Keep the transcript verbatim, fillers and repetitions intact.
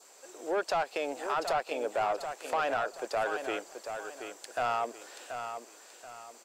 we're talking, we're I'm talking, talking about, talking fine, about art photography. Fine art photography. Um, um, um,